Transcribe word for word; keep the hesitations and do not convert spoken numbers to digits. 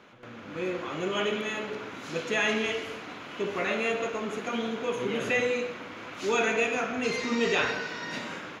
भाई आंगनवाड़ी में बच्चे आएंगे तो पढ़ेंगे तो कम से कम उनको शुरू से ही वो लगेगा अपने स्कूल में जाए।